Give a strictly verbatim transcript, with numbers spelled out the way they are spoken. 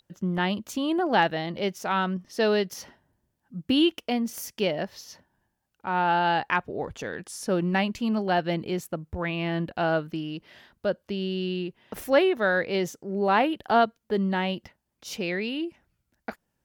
It's nineteen eleven. It's um so it's Beak and Skiff's uh apple orchards. So nineteen eleven is the brand of the, but the flavor is Light Up the Night cherry.